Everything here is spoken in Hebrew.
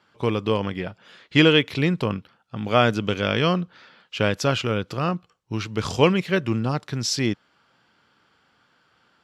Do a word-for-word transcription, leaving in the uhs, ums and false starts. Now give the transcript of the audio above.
כל הדואר מגיע. הילרי קלינטון אמרה את זה בריאיון, שההצעה שלה לטראמפ הוא שבכל מקרה do not concede.